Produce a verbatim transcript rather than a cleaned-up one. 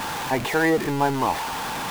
I carry it in my mouth.